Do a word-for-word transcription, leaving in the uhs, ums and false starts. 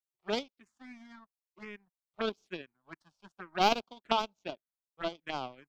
great to see you in person, which is just a radical concept right now. It's